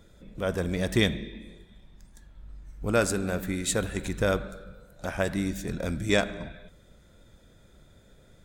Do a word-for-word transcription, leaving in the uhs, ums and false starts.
بعد المئتين، ولا زلنا في شرح كتاب أحاديث الأنبياء.